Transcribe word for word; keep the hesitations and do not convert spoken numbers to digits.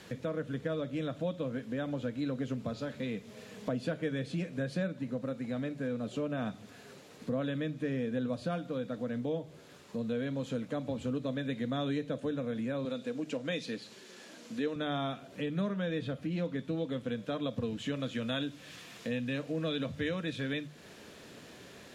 Está reflejado aquí en las fotos. Veamos aquí lo que es un pasaje, paisaje desértico prácticamente de una zona probablemente del basalto de Tacuarembó, donde vemos el campo absolutamente quemado, y esta fue la realidad durante muchos meses de un enorme desafío que tuvo que enfrentar la producción nacional en uno de los peores eventos